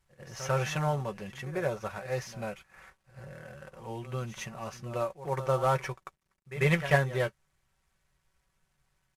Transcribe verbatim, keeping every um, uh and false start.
sarışın olmadığın için, biraz daha esmer e, olduğun için aslında orada daha çok benim kendi